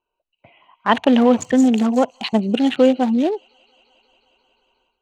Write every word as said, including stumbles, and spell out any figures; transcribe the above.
عارفة اللي هو السِن اللي هو إحنا كبرنا شوية فاهمين؟